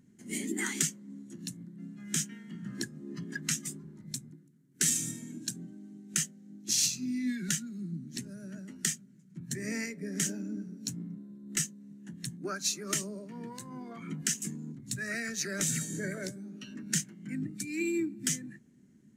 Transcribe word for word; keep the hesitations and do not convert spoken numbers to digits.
Midnight. Choose a beggar. What's your pleasure, girl? In the evening.